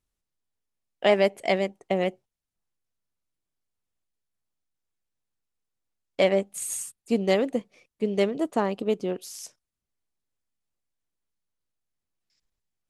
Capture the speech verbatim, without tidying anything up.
Evet, evet, evet, evet. Gündemi de gündemi de takip ediyoruz.